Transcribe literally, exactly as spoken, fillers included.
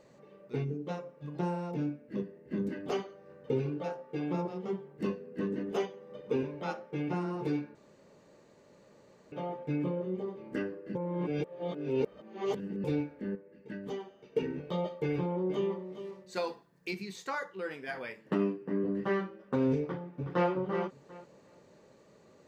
So if you start learning that way,